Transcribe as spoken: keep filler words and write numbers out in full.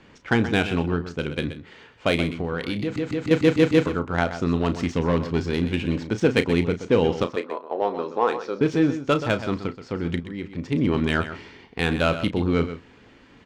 transnational groups that have been fighting for a diff, diff, diff, diff, diff, different, perhaps than the one Cecil Rhodes was envisioning specifically, but still something along those lines. So this is does have some sort, sort of degree of continuum there, and uh, people who have